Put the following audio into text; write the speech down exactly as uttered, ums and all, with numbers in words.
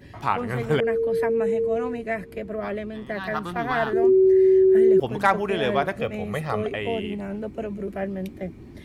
conseguir unas cosas más económicas que probablemente acá en Fajardo. ผมกล้าพูดได้เลยว่าถ้าเกิดผมไม่ทำไอ้ orinando pero brutalmente